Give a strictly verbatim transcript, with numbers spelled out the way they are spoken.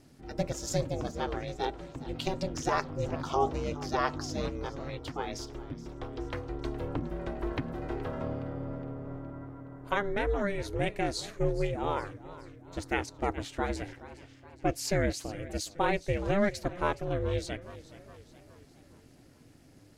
I think it's the same thing with memory, that you can't exactly recall the exact same memory twice. Our memories make us who we are. Just ask Barbra Streisand. But seriously, despite the lyrics to popular music,